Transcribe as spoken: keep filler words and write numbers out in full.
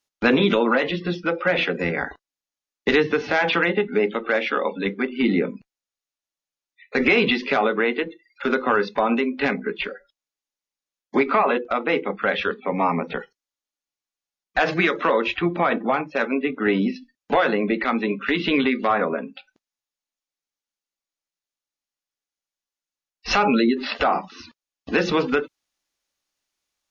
The needle registers the pressure there. It is the saturated vapor pressure of liquid helium. The gauge is calibrated to the corresponding temperature. We call it a vapor pressure thermometer. As we approach two point one seven degrees, boiling becomes increasingly violent. Suddenly it stops. This was the